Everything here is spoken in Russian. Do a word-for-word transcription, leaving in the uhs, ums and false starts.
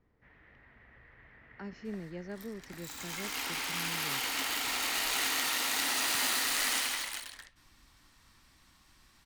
афина я забыла тебе сказать сколько мне лет